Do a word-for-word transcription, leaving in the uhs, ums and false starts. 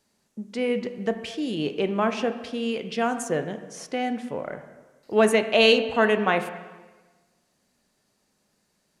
did the P in Marsha P. Johnson stand for? Was it A, pardon my